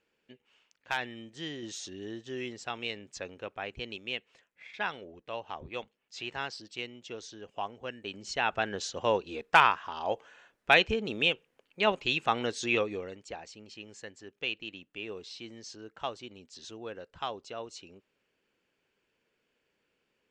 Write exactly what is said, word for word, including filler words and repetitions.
看日时日运上面，整个白天里面上午都好用，其他时间就是黄昏临下班的时候也大好。白天里面要提防的只有有人假惺惺，甚至背地里别有心思靠近你，只是为了套交情。